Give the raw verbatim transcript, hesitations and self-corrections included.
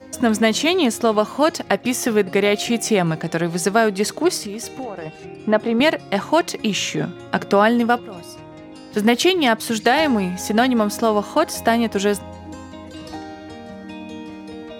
В местном значении слово hot описывает горячие темы, которые вызывают дискуссии и споры. Например, a hot issue – актуальный вопрос. В значении обсуждаемый синонимом слова hot станет уже